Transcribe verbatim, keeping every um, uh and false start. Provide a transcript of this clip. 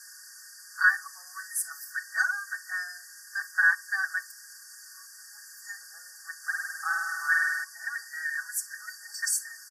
I'm always afraid of, and the fact that, like, he weaved it in with, like, a narrator, it was really interesting.